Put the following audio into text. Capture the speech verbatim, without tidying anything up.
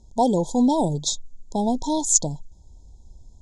by lawful marriage, by my pastor.